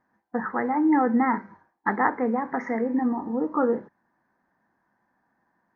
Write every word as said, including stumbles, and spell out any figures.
Вихваляння одне, а дати ляпаса рідному вуйкові